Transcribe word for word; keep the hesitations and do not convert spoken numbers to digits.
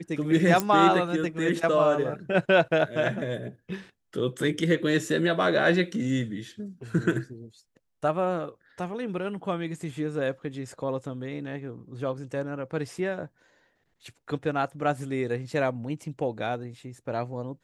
Tem que meter a mala, né? Tem que meter a mala. É, tu tem que reconhecer a minha bagagem aqui, bicho. Justo, justo. Tava, tava lembrando com um amigo esses dias da época de escola também, né? Que os jogos internos era, parecia tipo campeonato brasileiro. A gente era muito empolgado, a gente esperava o ano